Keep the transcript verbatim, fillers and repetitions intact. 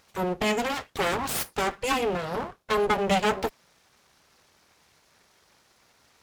amb pedra, calç, tàpia i maó, amb embigat de